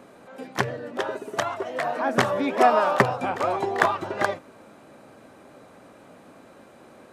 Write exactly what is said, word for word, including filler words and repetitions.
حاسس بيك انا.